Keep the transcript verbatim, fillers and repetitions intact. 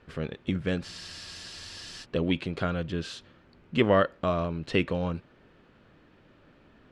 different events that we can kind of just give our um, take on.